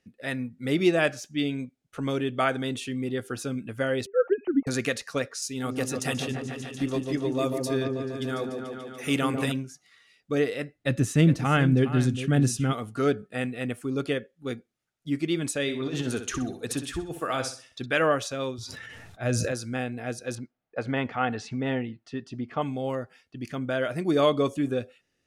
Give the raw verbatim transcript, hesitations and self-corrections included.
And maybe that's being promoted by the mainstream media for some nefarious purpose because it gets clicks, you know, it gets attention. People people love to, you know, hate on things. But at, at the same time, there, there's a tremendous amount of good. And and if we look at, like, you could even say religion is a tool. It's a tool for us to better ourselves as as men, as as as mankind, as humanity, to, to become more, to become better. I think we all go through the